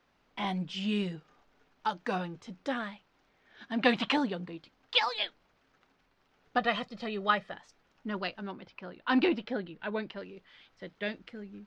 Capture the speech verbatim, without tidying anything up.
And you are going to die. I'm going to kill you. I'm going to kill you. But I have to tell you why first. No, wait, I'm not meant to kill you. I'm going to kill you. I won't kill you. So don't kill you.